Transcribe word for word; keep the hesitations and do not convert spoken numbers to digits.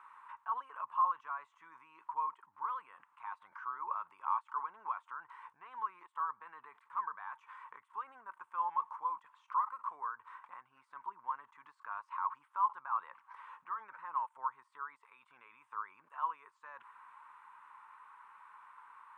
Elliott apologized to the, quote, brilliant cast and crew of the Oscar-winning Western, namely star Benedict Cumberbatch, explaining that the film, quote, struck a chord, and he simply wanted to discuss how he felt about it. During the panel for his series eighteen eighty-three, Elliott said,